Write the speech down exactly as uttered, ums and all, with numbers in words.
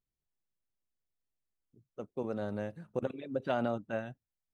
सबको बनाना है और हमें बचाना होता है।